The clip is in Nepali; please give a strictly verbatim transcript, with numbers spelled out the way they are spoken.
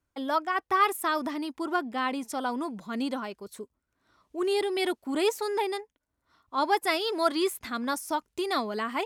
लगातार सावधानीपूर्वक गाडी चलाउनु भनिरहेको छु, उनीहरू मेरो कुरै सुन्दैनन्। अब चाहिँ म रिस थाम्न सक्तिनँ होला है।